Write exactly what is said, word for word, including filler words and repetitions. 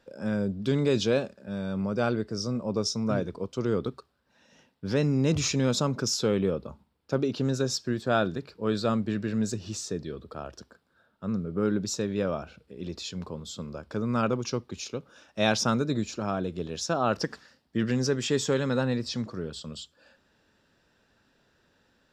Ee, dün gece e, model bir kızın odasındaydık, Hı. oturuyorduk ve ne düşünüyorsam kız söylüyordu. Tabii ikimiz de spiritüeldik, o yüzden birbirimizi hissediyorduk artık. Anladın mı? Böyle bir seviye var iletişim konusunda. Kadınlarda bu çok güçlü. Eğer sende de güçlü hale gelirse artık birbirinize bir şey söylemeden iletişim kuruyorsunuz.